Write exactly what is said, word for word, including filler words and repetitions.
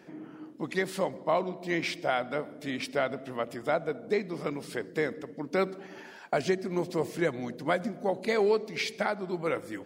Porque São Paulo tinha estrada, tinha estrada privatizada desde os anos setenta, portanto, a gente não sofria muito, mas em qualquer outro estado do Brasil,